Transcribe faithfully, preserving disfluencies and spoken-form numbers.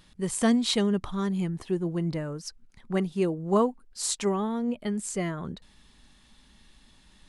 The sun shone upon him through the windows when he awoke strong and sound.